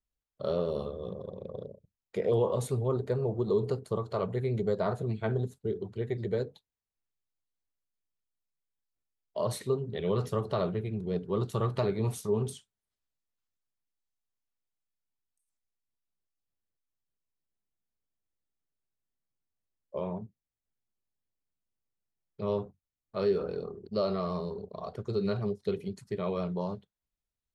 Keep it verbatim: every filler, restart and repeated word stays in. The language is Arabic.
آه ك- هو اصلا هو اللي كان موجود. لو انت اتفرجت على بريكنج باد، عارف المحامي اللي في بريكنج باد اصلا؟ يعني ولا اتفرجت على بريكنج باد ولا اتفرجت على جيم اوف ثرونز. اه اه ايوه ايوه، لا انا اعتقد ان احنا مختلفين كتير قوي عن بعض.